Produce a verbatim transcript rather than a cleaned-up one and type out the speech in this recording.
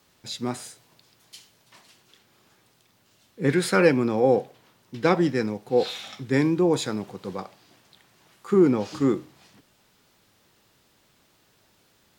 します。エルサレムの王、ダビデの子、伝道者の言葉、空の空。